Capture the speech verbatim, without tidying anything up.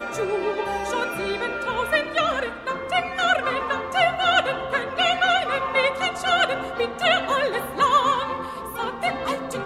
Schon siebentausend Jahre nach den Armen, nach den Waden, können einem Mädchen schaden, bitte alles lang. Sagt dem alten